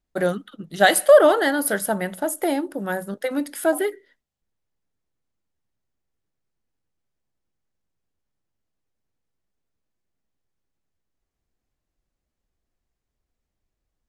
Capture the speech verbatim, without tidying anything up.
Pronto, já estourou, né, nosso orçamento faz tempo, mas não tem muito o que fazer.